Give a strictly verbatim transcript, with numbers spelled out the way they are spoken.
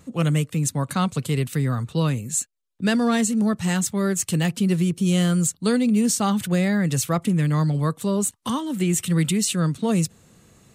Want to make things more complicated for your employees? Memorizing more passwords, connecting to V P Ns, learning new software, and disrupting their normal workflows, all of these can reduce your employees'